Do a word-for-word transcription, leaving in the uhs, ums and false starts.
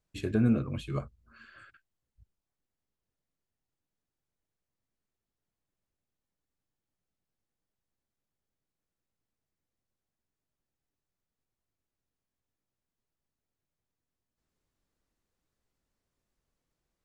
一些真正的东西吧。